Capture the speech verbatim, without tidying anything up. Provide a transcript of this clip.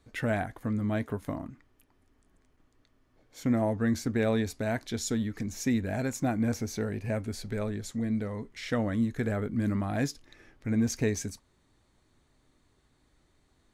track from the microphone. So now I'll bring Sibelius back just so you can see that. It's not necessary to have the Sibelius window showing. You could have it minimized, but in this case it's